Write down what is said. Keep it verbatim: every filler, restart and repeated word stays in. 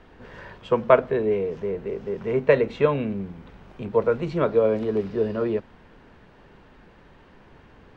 son parte de, de, de, de esta elección importantísima que va a venir el veintidós de noviembre.